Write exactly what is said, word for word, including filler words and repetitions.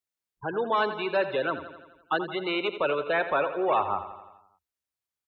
हनुमान जी का जन्म अंजनेरी पर्वत पर हुआ हा।